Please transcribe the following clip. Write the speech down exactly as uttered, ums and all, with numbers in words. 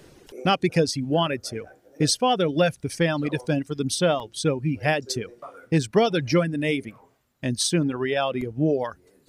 Not because he wanted to. His father left the family to fend for themselves, so he had to. His brother joined the Navy, and soon the reality of war